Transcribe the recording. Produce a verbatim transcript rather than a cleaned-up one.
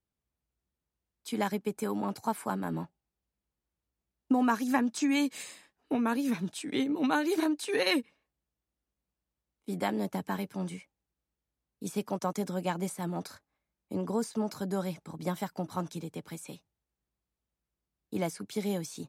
Tu l'as répété au moins trois fois, maman. Mon mari va me tuer, mon mari va me tuer, mon mari va me tuer. Vidam ne t'a pas répondu. Il s'est contenté de regarder sa montre, une grosse montre dorée pour bien faire comprendre qu'il était pressé. Il a soupiré aussi,